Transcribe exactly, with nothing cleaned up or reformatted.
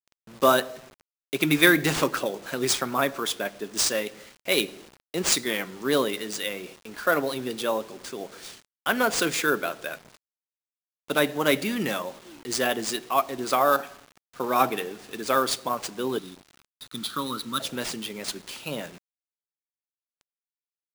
but it can be very difficult, at least from my perspective, to say, hey, Instagram really is an incredible evangelical tool. I'm not so sure about that. But I, what I do know is that is it, it is our prerogative, it is our responsibility to control as much messaging as we can